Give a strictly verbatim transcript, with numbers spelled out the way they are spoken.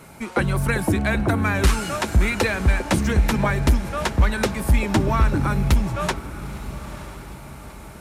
And your friends they enter my room. Me there, man, straight to my tooth. When you're looking for me, one and two.